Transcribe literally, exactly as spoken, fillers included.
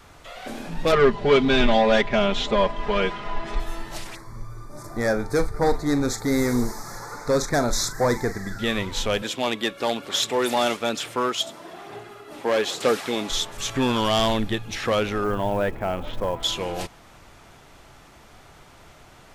better equipment, all that kind of stuff, but yeah, the difficulty in this game does kind of spike at the beginning, so I just want to get done with the storyline events first before I start doing screwing around, getting treasure and all that kind of stuff. So